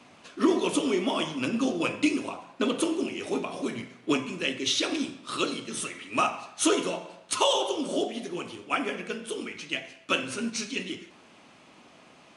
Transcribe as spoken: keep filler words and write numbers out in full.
如果中美贸易能够稳定的话，那么中共也会把汇率稳定在一个相应合理的水平嘛。所以说，操纵货币这个问题，完全是跟中美之间本身之间的